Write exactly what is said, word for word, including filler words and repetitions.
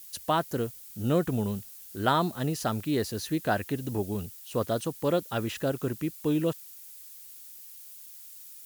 पात्र, नट म्हुणून, लांब आनी सामकी येसस्वी कारकीर्द भोगून, स्वताचो परत आविश्कार करपी पयलो